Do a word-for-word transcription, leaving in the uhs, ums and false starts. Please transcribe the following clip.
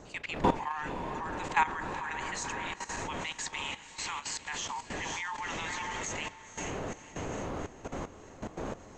You people are part of the fabric, part of the history, what makes Maine so special, and we are one of those unique states.